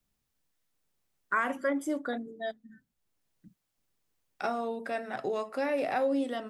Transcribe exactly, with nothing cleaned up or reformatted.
عارفة انتي، وكان او كان واقعي قوي